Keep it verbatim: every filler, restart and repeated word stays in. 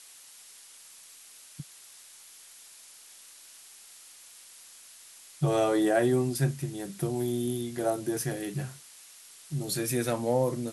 Todavía hay un sentimiento muy grande hacia ella. No sé si es amor, no